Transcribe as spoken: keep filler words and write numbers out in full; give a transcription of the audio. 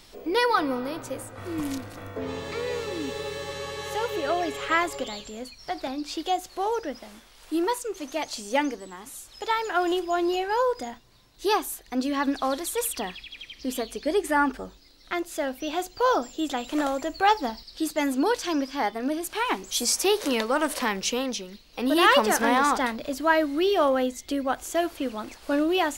No one will notice. Mm. Mm. Sophie always has good ideas, but then she gets bored with them. You mustn't forget she's younger than us. But I'm only one year older. Yes, and you have an older sister who sets a good example. And Sophie has Paul. He's like an older brother. He spends more time with her than with his parents. She's taking a lot of time changing. And what here I comes my What I don't understand aunt. is why we always do what Sophie wants when we ask